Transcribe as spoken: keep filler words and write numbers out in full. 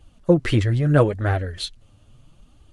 Oh, Peter, you know it matters.